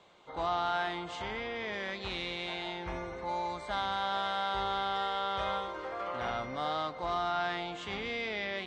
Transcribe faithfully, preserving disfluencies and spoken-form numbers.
观世音菩萨，南无观世